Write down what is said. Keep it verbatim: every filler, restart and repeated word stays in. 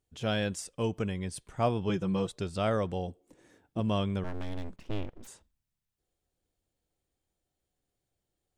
Giants' opening is probably the most desirable among the remaining teams.